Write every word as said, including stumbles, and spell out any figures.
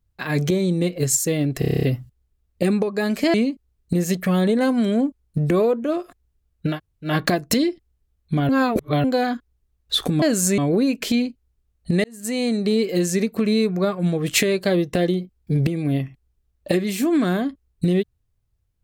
againe esente. Emboga nk'ezi nizitwariramu dodo na nakati maranga sukuma wiki n'ezindi eziri kulibwa omu bicweka bitali bimwe. Ebijuma ni